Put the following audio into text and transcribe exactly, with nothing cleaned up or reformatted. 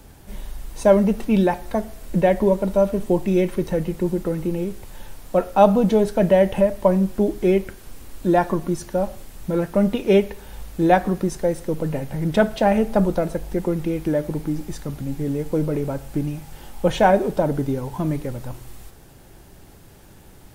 तिहत्तर लाख का डेट हुआ करता, फिर अड़तालीस, फिर बत्तीस, फिर अट्ठाईस, और अब जो इसका डेट है point two eight lakh rupees का, मतलब अट्ठाईस लाख रुपीस का इसके ऊपर डेट है। जब चाहे तब उतार सकते हैं अट्ठाईस लाख रुपीस इस कंपनी के लिए, कोई बड़ी बात भी नहीं है, और शायद उतार भी दिया हो, हमें क्या पता।